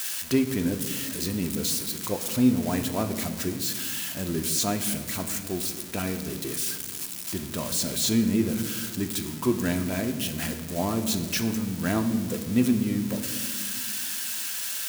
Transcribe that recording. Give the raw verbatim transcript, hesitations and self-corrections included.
Deep in it, as any of us that have got clean away to other countries and lived safe and comfortable to the day of their death. Didn't die so soon either, lived to a good round age and had wives and children round them that never knew but